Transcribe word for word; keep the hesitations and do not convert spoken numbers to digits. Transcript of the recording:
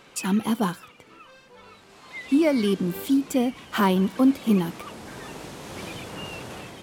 erwacht. Hier leben Fiete, Hein und Hinnerk.